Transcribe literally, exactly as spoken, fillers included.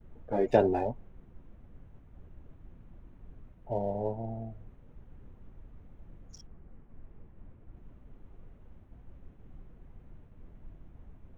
알지 않나요? 어.